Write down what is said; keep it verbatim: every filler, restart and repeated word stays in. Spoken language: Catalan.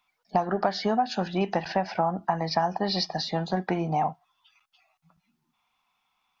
L'agrupació va sorgir per fer front a les altres estacions del Pirineu.